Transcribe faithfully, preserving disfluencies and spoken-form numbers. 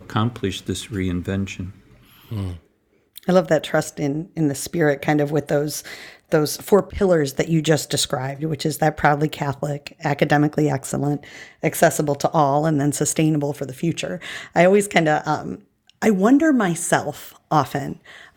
accomplish this reinvention. Mm. I love that trust in in the Spirit, kind of with those those four pillars that you just described, which is that proudly Catholic, academically excellent, accessible to all, and then sustainable for the future. I always kind of, um, I wonder myself often